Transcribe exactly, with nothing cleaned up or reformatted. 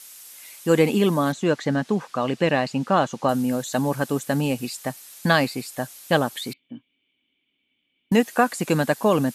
joiden ilmaan syöksemä tuhka oli peräisin kaasukammioissa murhatuista miehistä, naisista ja lapsista. Nyt kaksikymmentäkolme